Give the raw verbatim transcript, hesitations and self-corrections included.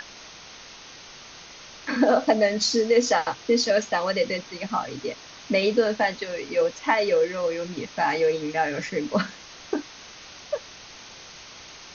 很能吃，那啥那时候想我得对自己好一点，每一顿饭就有菜有肉有米饭有饮料有水果。